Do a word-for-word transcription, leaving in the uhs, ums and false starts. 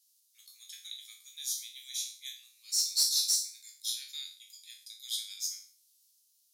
Lokomotywa i wagony zmieniły się w jedną masę strzaskanego drzewa i pogiętego żelaza.